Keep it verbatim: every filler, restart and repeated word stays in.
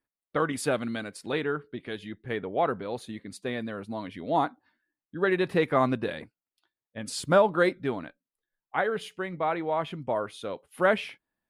thirty-seven minutes later, because you pay the water bill so you can stay in there as long as you want, you're ready to take on the day and smell great doing it. Irish Spring Body Wash and Bar Soap. Fresh,